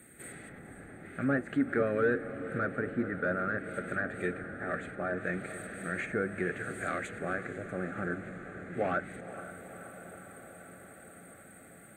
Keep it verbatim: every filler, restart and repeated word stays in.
I might keep going with it. I might put a heated bed on it, but then I have to get it to her power supply, I think. Or I should get it to her power supply, because that's only one hundred watt.